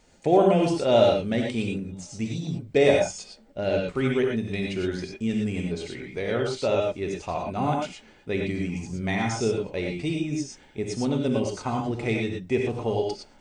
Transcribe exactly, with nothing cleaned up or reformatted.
foremost of making the best uh, pre-written adventures in the industry. Their stuff is top-notch. They do these massive A Ps. It's one of the most complicated, difficult